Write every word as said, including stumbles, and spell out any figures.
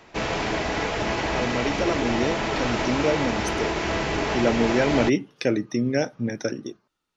El marit a la muller, que li tinga el menester; i la muller al marit, que li tinga net el llit.